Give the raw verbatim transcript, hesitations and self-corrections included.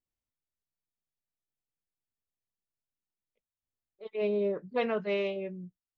Eh, bueno, de,